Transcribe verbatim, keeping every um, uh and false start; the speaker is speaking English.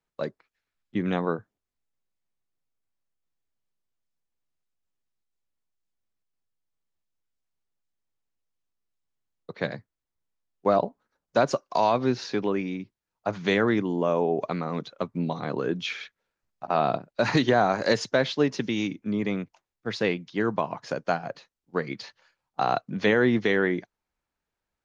Like you've never. Okay. Well, that's obviously a very low amount of mileage. Uh, yeah, especially to be needing per se gearbox at that rate. Uh, very, very